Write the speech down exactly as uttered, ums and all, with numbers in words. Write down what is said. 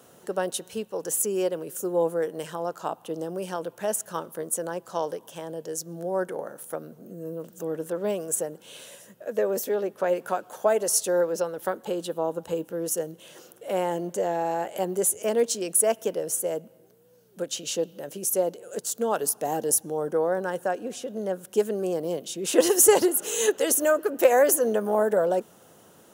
a bunch of people to see it, and we flew over it in a helicopter, and then we held a press conference, and I called it Canada's Mordor from Lord of the Rings, and there was really quite, it caught quite a stir. It was on the front page of all the papers, and, and, uh, and this energy executive said, which he shouldn't have. He said, it's not as bad as Mordor. And I thought, you shouldn't have given me an inch. You should have said, it's, there's no comparison to Mordor. Like,